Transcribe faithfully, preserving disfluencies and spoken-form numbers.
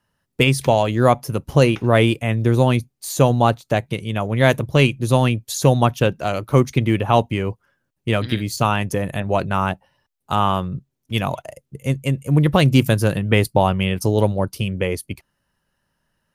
baseball, you're up to the plate, right? And there's only so much that can, you know, when you're at the plate, there's only so much a, a coach can do to help you, you know, mm-hmm. give you signs and, and whatnot. Um, you know, and, and, and when you're playing defense in, in baseball, I mean, it's a little more team based because